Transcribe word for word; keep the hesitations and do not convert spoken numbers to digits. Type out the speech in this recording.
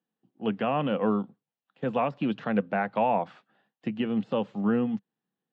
Logano or Keselowski was trying to back off to give himself room